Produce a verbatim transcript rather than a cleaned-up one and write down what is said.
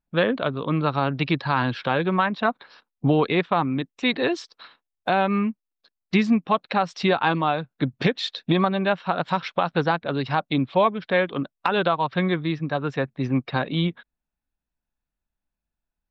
Welt, also unserer digitalen Stallgemeinschaft, wo Eva Mitglied ist, ähm, diesen Podcast hier einmal gepitcht, wie man in der Fachsprache sagt. Also ich habe ihn vorgestellt und alle darauf hingewiesen, dass es jetzt diesen K I